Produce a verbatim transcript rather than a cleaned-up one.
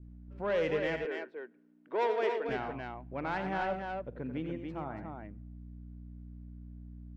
prayed and answered, "Go away for now, when I have a convenient time."